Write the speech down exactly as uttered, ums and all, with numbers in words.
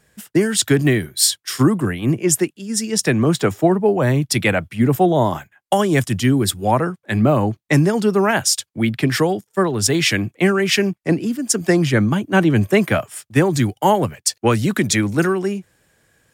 There's good news. TruGreen is the easiest and most affordable way to get a beautiful lawn. All you have to do is water and mow, and they'll do the rest. Weed control, fertilization, aeration, and even some things you might not even think of. They'll do all of it, while you can do literally